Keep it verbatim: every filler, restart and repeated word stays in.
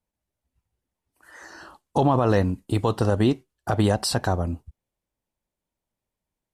Home valent i bota de vi aviat s'acaben.